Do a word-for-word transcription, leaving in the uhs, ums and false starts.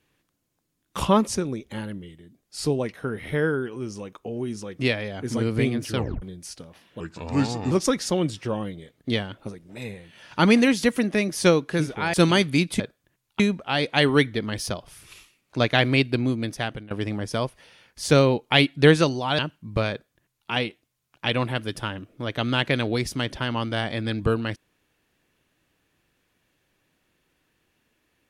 constantly animated. So like her hair is like always like yeah yeah is moving like and stuff and stuff. Like oh. it looks like someone's drawing it. Yeah, I was like, man. I mean, there's different things. So because I so my VTube, I I rigged it myself. Like I made the movements happen and everything myself. So I there's a lot of, but I I don't have the time. Like I'm not gonna waste my time on that and then burn my.